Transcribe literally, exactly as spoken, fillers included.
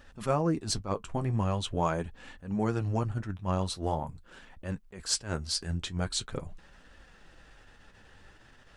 The valley is about twenty miles wide and more than one hundred miles long and extends into Mexico.